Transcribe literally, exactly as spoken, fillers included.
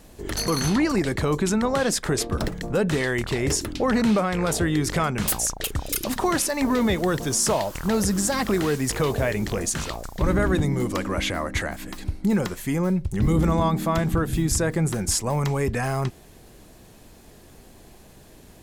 But really the Coke is in the lettuce crisper, the dairy case, or hidden behind lesser-used condiments. Of course, any roommate worth his salt knows exactly where these Coke hiding places are. What if everything moved like rush hour traffic? You know the feeling. You're moving along fine for a few seconds, then slowing way down.